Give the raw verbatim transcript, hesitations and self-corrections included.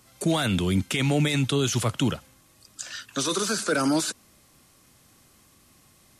¿Cuándo? ¿En qué momento de su factura? Nosotros esperamos